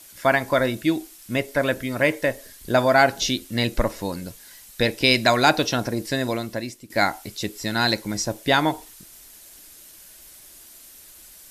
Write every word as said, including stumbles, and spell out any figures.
fare ancora di più, metterle più in rete, lavorarci nel profondo, perché da un lato c'è una tradizione volontaristica eccezionale, come sappiamo,